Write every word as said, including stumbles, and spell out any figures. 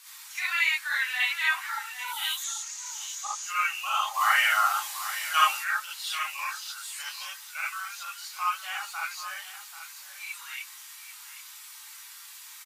Tuning in crew today, don't crew today. I'm doing well. I, uh, I'm here to show most of the Smithland members of this podcast, I'd say. Easily.